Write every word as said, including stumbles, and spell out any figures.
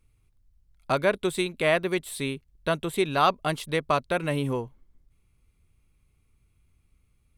ਅਗਰ ਤੁਸੀਂ ਕੈਦ ਵਿੱਚ ਸੀ, ਤਾਂ ਤੁਸੀਂ ਲਾਭ ਅੰਸ਼ ਦੇ ਪਾਤਰ ਨਹੀਂ ਹੋ।